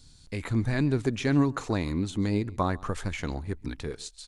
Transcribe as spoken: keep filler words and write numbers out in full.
A compend of the general claims made by professional hypnotists.